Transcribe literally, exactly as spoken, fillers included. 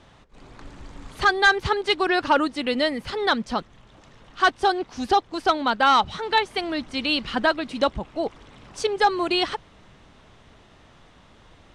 산남 삼지구를 가로지르는 산남천. 하천 구석구석마다 황갈색 물질이 바닥을 뒤덮었고 침전물이 하...